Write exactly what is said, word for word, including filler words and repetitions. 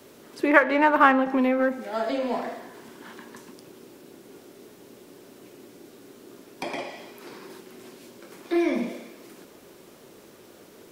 Sweetheart, do you know the Heimlich maneuver? Not anymore.